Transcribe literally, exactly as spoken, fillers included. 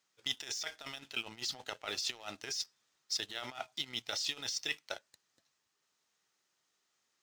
repite exactamente lo mismo que apareció antes, se llama imitación estricta.